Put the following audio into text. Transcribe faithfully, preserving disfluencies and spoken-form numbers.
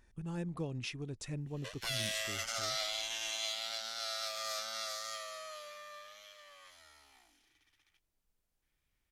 When I am gone, she will attend one of the common schools here.